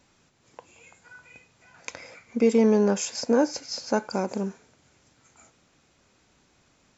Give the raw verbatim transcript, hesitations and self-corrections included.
беременна в шестнадцать за кадром